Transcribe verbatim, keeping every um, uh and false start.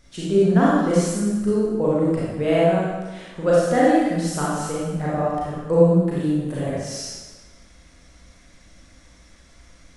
She did not listen to or look at Vera, who was telling her something about her own green dress.